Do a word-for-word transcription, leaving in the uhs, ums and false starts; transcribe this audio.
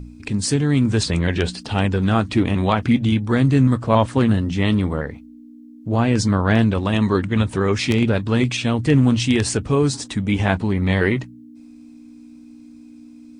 considering the singer just tied a knot to N Y P D Brendan McLaughlin in January. Why is Miranda Lambert gonna throw shade at Blake Shelton when she is supposed to be happily married?